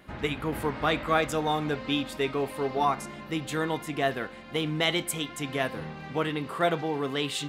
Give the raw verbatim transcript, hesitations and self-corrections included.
They go for bike rides along the beach, they go for walks, they journal together, they meditate together. What an incredible relationship.